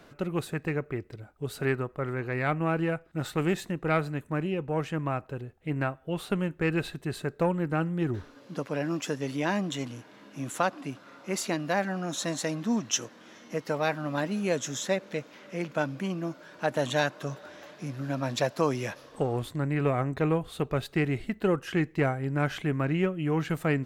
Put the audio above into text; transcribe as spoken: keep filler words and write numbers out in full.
Trgu svetega Petra, v sredo prvega januarja na slovesni praznik Marije Božje Matere in na oseminpetdeseti svetovni dan miru. Dopo l'annuncio degli angeli, infatti, essi andarono senza indugio e trovarono Maria, Giuseppe e il bambino adagiato in una mangiatoia. O oznanilo angelov so pastirji hitro odšli tja in našli Marijo, Jožefa in